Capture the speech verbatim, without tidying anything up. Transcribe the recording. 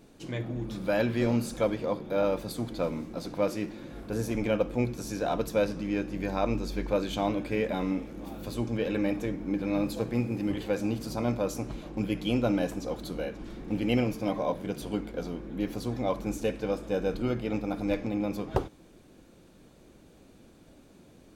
nicht mehr gut. Weil wir uns, glaube ich, auch äh, versucht haben. Also quasi, das ist eben genau der Punkt, dass diese Arbeitsweise, die wir, die wir haben, dass wir quasi schauen, okay, ähm, versuchen wir Elemente miteinander zu verbinden, die möglicherweise nicht zusammenpassen, und wir gehen dann meistens auch zu weit. Und wir nehmen uns dann auch, auch wieder zurück. Also wir versuchen auch den Step, der, der, der drüber geht, und danach merkt man irgendwann so,